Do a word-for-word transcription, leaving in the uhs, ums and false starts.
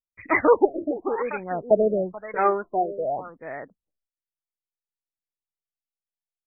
eating it, but it is but it so, is so, so good. good.